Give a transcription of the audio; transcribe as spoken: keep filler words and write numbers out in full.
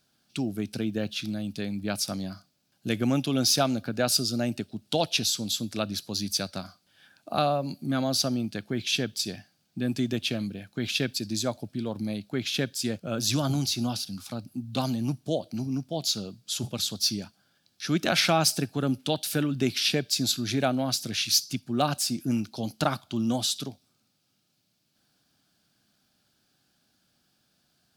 Tu vei trăi de aici înainte în viața mea. Legământul înseamnă că de astăzi înainte, cu tot ce sunt, sunt la dispoziția ta. A, mi-am adus aminte, cu excepție de întâi decembrie, cu excepție de ziua copiilor mei, cu excepție ziua anunții noastre. Doamne, nu pot, nu, nu pot să supăr soția. Și uite așa strecurăm tot felul de excepții în slujirea noastră și stipulații în contractul nostru.